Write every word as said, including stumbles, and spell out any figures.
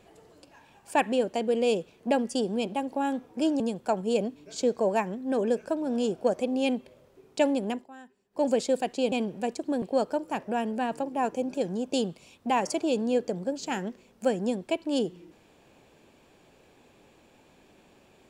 Phát biểu tại buổi lễ, đồng chí Nguyễn Đăng Quang ghi nhận những cống hiến, sự cố gắng, nỗ lực không ngừng nghỉ của thanh niên trong những năm qua. Cùng với sự phát triển và chúc mừng của công tác đoàn và phong trào thanh thiếu nhi tỉnh, đã xuất hiện nhiều tấm gương sáng với những cách nghĩ,